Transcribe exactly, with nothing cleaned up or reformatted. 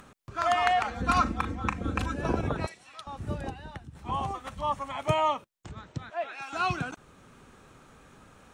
نتواصل مع بعض.